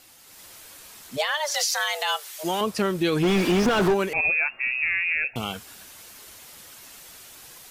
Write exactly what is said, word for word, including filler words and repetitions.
Giannis is signed up. Long-term deal. He he's not going. Oh, yeah. Time.